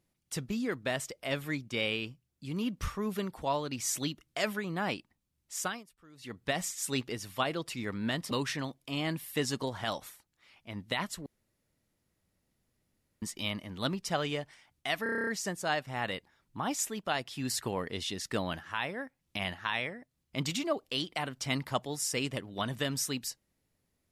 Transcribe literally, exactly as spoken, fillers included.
To be your best every day, you need proven quality sleep every night. Science proves your best sleep is vital to your mental, emotional, and physical health. And that's what it's in. And let me tell you, ever since I've had it, my sleep I Q score is just going higher and higher. And did you know eight out of ten couples say that one of them sleeps